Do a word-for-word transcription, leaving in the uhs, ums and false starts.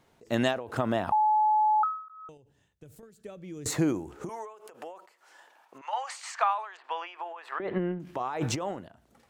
and that'll come out. The first W is who? Who wrote the book? Most scholars believe it was written by Jonah.